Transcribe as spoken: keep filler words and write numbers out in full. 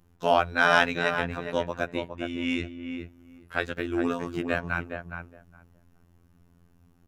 ก่อนหน้านี้ก็ยังทำตัวปกติดีใครจะไปรู้แล้วว่าคิดแบบนั้น